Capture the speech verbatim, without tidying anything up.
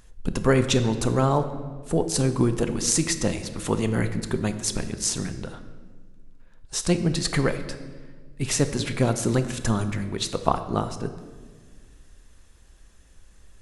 But the brave General Toral fought so good that it was six days before the Americans could make the Spaniards surrender. The statement is correct, except as regards the length of time during which the fight lasted.